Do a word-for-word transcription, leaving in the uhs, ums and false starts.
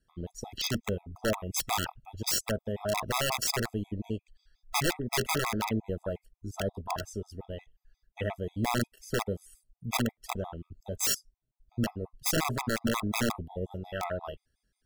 Um, it's like shoot the blind spot, just that they have, they have sort of a unique, they kind of remind me of like Zelda bosses where they, they have a unique sort of gimmick to them that's memorable. Some of them are more memorable than they are like